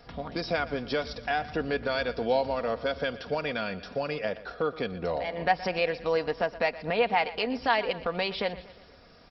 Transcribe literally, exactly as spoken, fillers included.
point. This happened just after midnight at the Walmart off F M twenty-nine twenty at Kirkendall. And investigators believe the suspects may have had inside information